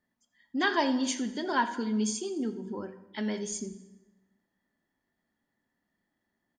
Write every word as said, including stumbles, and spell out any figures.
neɣ ayen icudden ɣer tulmisin n ugbur, ama d isem.